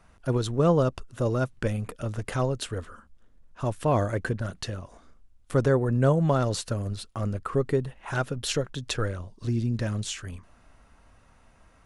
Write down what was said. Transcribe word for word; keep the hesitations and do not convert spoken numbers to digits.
I was well up the left bank of the Cowlitz River. How far I could not tell, for there were no milestones on the crooked, half-obstructed trail leading downstream.